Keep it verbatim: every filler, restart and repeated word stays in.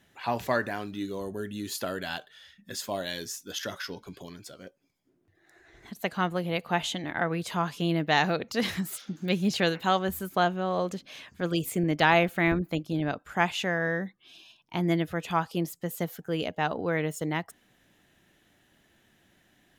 how far down do you go, or where do you start at as far as the structural components of it? That's a complicated question. Are we talking about making sure the pelvis is leveled, releasing the diaphragm, thinking about pressure? And then if we're talking specifically about where does the neck